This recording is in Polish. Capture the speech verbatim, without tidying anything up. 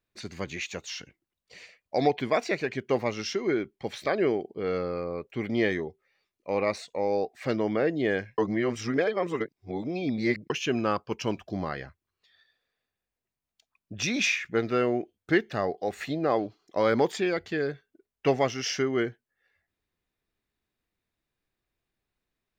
dwadzieścia trzy. O motywacjach, jakie towarzyszyły powstaniu e, turnieju oraz o fenomenie, wzrumiają wam gościem na początku maja. Dziś będę pytał o finał, o emocje, jakie towarzyszyły